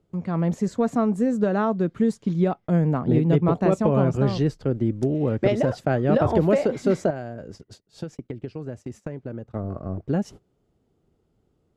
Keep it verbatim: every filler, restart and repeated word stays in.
Quand même, c'est soixante-dix dollars de plus qu'il y a un an. Mais, il y a une augmentation pourquoi pas constante. Un registre des baux euh, comme là, ça se fait ailleurs? Parce que moi, fait... ça, ça, ça, ça, c'est quelque chose d'assez simple à mettre en, en place.